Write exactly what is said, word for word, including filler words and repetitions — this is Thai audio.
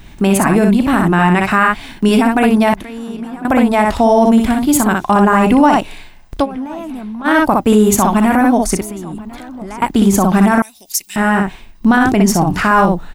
เมษายนที่ผ่านมานะคะมีทั้งปริญญาตรีมีทั้งปริญญาโทมีทั้งที่สมัครออนไลน์ด้วยตัวเลขเนี่ยมากกว่าปีสองพันห้าร้อยหกสิบสี่และปีสองพันห้าร้อยหกสิบห้ามากเป็นสองเท่า